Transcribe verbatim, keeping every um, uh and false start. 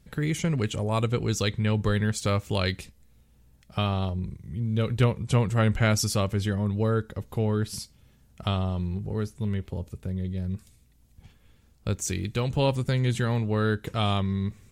creation, which a lot of it was like no-brainer stuff like um no don't don't try and pass this off as your own work, of course. Um what was let me pull up the thing again. Let's see. Don't pull up the thing as your own work. Um